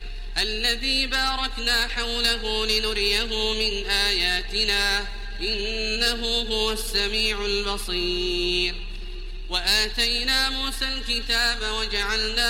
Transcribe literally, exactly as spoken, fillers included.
الذي باركنا حوله لنريه من آياتنا إنه هو السميع البصير. وآتينا موسى الكتاب وجعلنا